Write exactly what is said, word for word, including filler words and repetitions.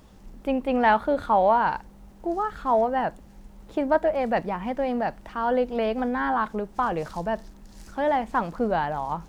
จริงๆแล้วคือเขาอะกูว่าเขาแบบคิดว่าตัวเองแบบอยากให้ตัวเองแบบเท้าเล็กๆมันน่ารักหรือเปล่าหรือเขาแบบเขาเรียกอะไรสั่งเผื่อหรอ